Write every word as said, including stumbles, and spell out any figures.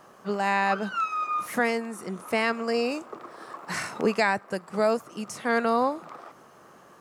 Lab friends and family. We got the Growth Eternal.